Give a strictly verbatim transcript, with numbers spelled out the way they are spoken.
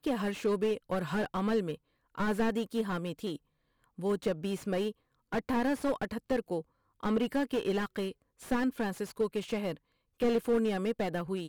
کہ ہر شعبے اور ہر عمل میں آزادی کی حامی تھی۔ وہ چبیس مئی اٹھارہ سو اٹھتر کو امریکہ کے علاقے سان فرانسسکو کے شہر کیلیفورنیا میں پیدا ہوئی۔